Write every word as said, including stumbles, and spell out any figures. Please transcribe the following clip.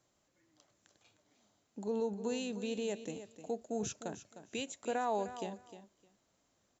голубые береты кукушка петь караоке